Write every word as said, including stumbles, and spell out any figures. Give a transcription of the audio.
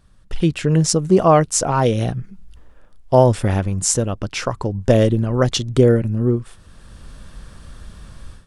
Patroness of the arts I am, all for having set up a truckle bed in a wretched garret in the roof.